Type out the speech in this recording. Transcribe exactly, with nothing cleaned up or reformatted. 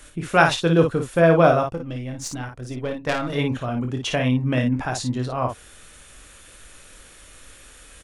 He flashed a look of farewell up at me and Snap as he went down the incline with the chained men passengers after.